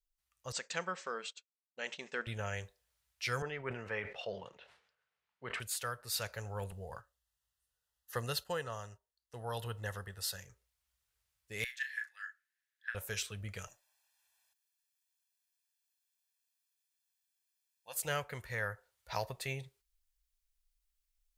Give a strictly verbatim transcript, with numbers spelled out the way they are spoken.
On September first, nineteen thirty-nine, Germany would invade Poland, which would start the Second World War. From this point on, the world would never be the same. The age of Hitler had officially begun. Let's now compare Palpatine